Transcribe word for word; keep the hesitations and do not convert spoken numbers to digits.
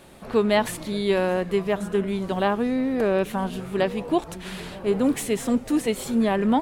Commerce qui euh, déverse de l'huile dans la rue, enfin euh, je vous la fais courte, et donc ce sont tous ces signalements